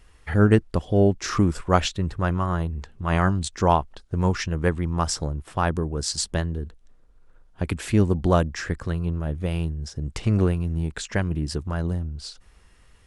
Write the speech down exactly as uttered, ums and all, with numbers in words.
I heard it, the whole truth rushed into my mind. My arms dropped, the motion of every muscle and fiber was suspended. I could feel the blood trickling in my veins and tingling in the extremities of my limbs.